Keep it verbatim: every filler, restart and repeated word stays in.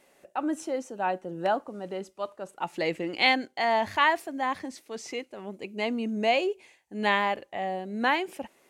Ambitieuze ruiter, welkom bij deze podcastaflevering. En uh, ga er vandaag eens voor zitten, want ik neem je mee naar uh, mijn verhaal